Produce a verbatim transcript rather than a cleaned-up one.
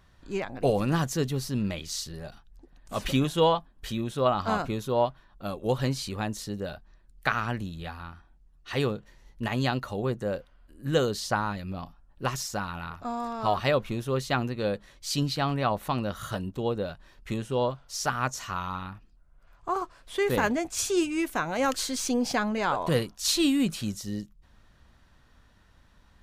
一两个例子。哦，那这就是美食了。呃，比如说，比如说了哈，比、嗯、如说，呃，我很喜欢吃的咖喱呀、啊，还有南洋口味的乐沙，有没有？拉沙啦，哦，好，还有比如说像这个辛香料放了很多的，比如说沙茶。哦，所以反正气郁反而要吃辛香料、哦。对，气郁体质